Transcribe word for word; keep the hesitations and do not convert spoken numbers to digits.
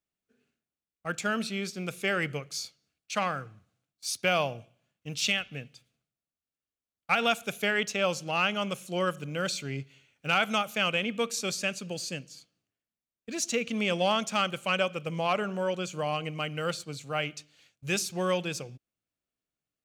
are terms used in the fairy books: charm, spell, enchantment. I left the fairy tales lying on the floor of the nursery, and I have not found any books so sensible since. It has taken me a long time to find out that the modern world is wrong and my nurse was right. This world is a